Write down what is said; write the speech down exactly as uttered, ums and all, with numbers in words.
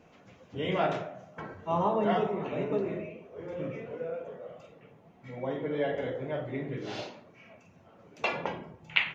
यही मार। हाँ हाँ वहीं पर वहीं पर वहीं पर ले आकर रखेंगे आप ग्रीन खेलेंगे।